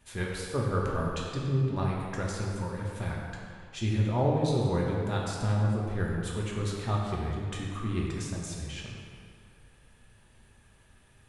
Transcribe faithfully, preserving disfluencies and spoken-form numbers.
Phipps, for her part, didn't like dressing for effect. She had always avoided that style of appearance which was calculated to create a sensation.